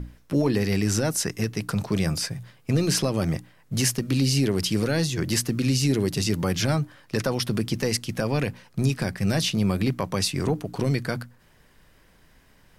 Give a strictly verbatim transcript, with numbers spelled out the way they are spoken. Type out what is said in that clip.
поле реализации этой конкуренции. Иными словами, дестабилизировать Евразию, дестабилизировать Азербайджан для того, чтобы китайские товары никак иначе не могли попасть в Европу, кроме как